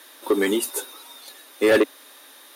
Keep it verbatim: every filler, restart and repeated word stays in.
communiste et à